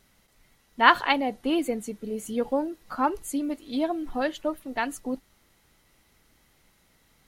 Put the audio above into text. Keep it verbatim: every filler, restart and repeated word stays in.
Nach einer Desensibilisierung kommt sie mit ihrem Heuschnupfen ganz gut.